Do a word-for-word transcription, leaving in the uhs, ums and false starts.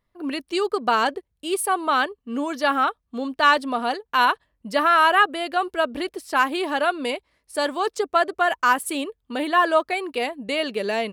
मृत्युक बाद ई सम्मान नूरजहाँ, मुमताज महल आ जहाँआरा बेगम प्रभृत शाही हरममे सर्वोच्च पद पर आसीन महिलालोकनिकेँ देल गेलनि।